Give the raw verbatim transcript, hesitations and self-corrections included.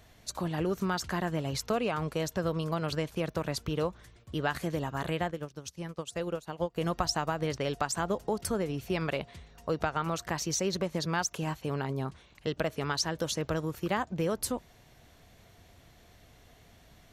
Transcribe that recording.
con la luz más cara de la historia, aunque este domingo nos dé cierto respiro y baje de la barrera de los doscientos euros, algo que no pasaba desde el pasado ocho de diciembre. Hoy pagamos casi seis veces más que hace un año. El precio más alto se producirá de ocho